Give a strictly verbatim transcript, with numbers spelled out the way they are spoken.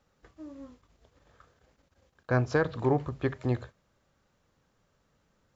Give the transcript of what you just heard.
концерт группы пикник